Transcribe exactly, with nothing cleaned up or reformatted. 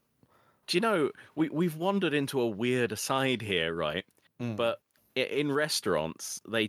Do you know, we, we've wandered into a weird aside here, right? Mm. But in restaurants, they